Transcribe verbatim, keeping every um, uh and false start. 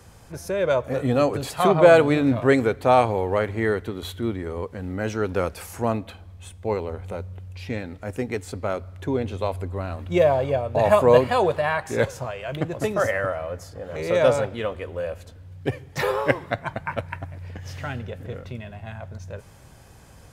To say about that. You know, it's too bad we didn't bring the Tahoe right here to the studio and measure that front spoiler, that chin. I think it's about two inches off the ground. Yeah, yeah. The, hell, the hell with access yeah. height. I mean, the well, thing's for aero. It's you know, yeah. so it doesn't. You don't get lift. It's trying to get fifteen and a half instead of.